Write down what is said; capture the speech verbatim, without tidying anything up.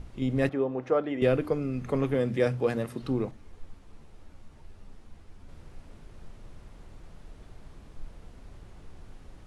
y me ayudó mucho a lidiar con, con lo que vendría después en el futuro.